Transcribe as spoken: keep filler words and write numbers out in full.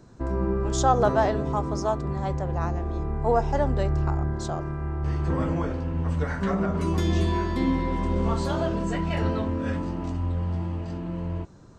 وإن شاء الله باقي المحافظات ونهايتها بالعالمية. هو حلم بده يتحقق إن شاء الله. كمان هو على فكرة حكى لنا قبل ما نجي. ما شاء الله بتذكر إنه